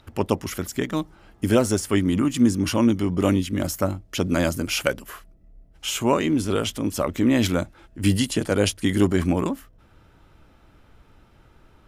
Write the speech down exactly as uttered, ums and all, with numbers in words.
potopu szwedzkiego i wraz ze swoimi ludźmi zmuszony był bronić miasta przed najazdem Szwedów. Szło im zresztą całkiem nieźle. Widzicie te resztki grubych murów?